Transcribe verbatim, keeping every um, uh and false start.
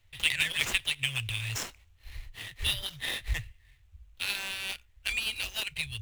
Okay, and I really accept, like, no one dies. Well, uh, I mean, a lot of people